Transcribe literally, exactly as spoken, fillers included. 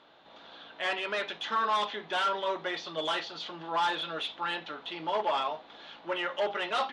And you may have to turn off your download based on the license from Verizon or Sprint or T-Mobile when you're opening up